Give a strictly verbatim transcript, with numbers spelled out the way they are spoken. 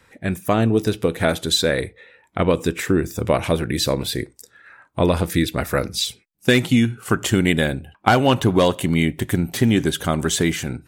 and find what this book has to say about the truth about Hazrat Isa al-Masih. Allah Hafiz, my friends. Thank you for tuning in. I want to welcome you to continue this conversation.